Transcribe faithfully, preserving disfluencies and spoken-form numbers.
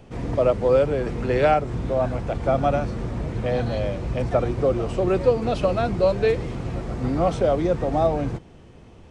para poder desplegar todas nuestras cámaras en, eh, en territorio, sobre todo en una zona donde no se había tomado en